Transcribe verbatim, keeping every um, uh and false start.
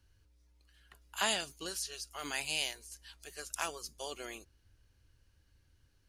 I have blisters on my hands because I was bouldering.